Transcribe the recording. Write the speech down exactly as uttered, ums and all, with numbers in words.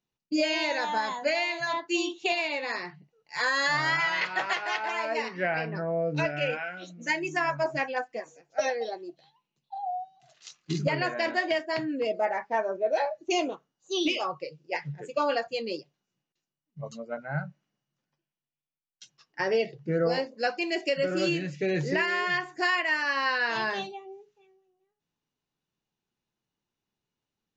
Piedra, papel o tijera. ¡Ah! Ay, ganó, bueno, ok, Danisa va a pasar las cartas. Órale, Danita. Ya las cartas ya están barajadas, ¿verdad? ¿Sí o no? Sí. Sí, ok, ya. Okay. Así como las tiene ella. Vamos, Dana. A ver, pero, pues lo tienes que decir. Tienes que decir. Las caras.